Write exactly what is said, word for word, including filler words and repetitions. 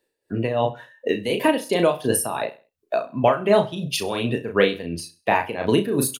Martindale, they kind of stand off to the side. Uh, Martindale, he joined the Ravens back in, I believe it was